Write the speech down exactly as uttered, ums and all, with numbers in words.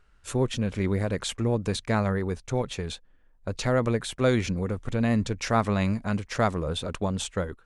Fortunately, we had explored this gallery with torches. A terrible explosion would have put an end to travelling and travellers at one stroke.